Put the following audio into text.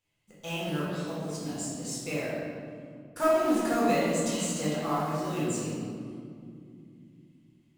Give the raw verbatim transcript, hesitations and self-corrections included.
Anger, hopelessness, despair. Coping with COVID has tested our resiliency.